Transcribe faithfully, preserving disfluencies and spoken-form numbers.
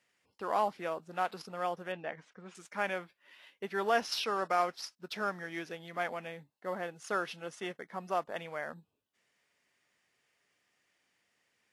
through all fields and not just in the relative index, because this is kind of, if you're less sure about the term you're using, you might want to go ahead and search and just see if it comes up anywhere.